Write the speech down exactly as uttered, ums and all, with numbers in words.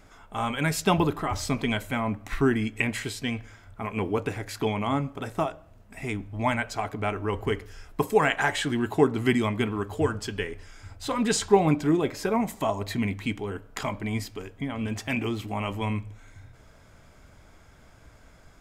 Um, and I stumbled across something I found pretty interesting. I don't know what the heck's going on, but I thought, hey, why not talk about it real quick before I actually record the video I'm going to record today. So I'm just scrolling through. Like I said, I don't follow too many people or companies, but you know, Nintendo's one of them.